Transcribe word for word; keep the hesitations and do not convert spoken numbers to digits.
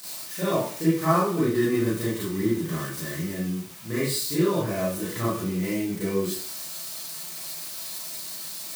Hell, they probably didn't even think to read the darn thing, and may still have the company name goes